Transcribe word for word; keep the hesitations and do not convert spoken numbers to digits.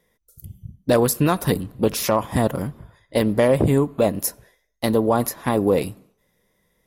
There was nothing but short heather, and bare hill bent, and the white highway.